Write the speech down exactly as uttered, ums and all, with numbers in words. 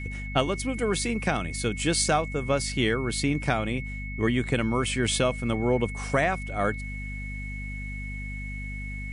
Uh, let's move to Racine County. So just south of us here, Racine County, where you can immerse yourself in the world of craft art.